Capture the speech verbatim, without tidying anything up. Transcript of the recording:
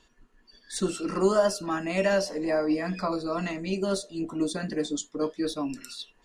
Sus rudas maneras le habían causado enemigos incluso entre sus propios hombres.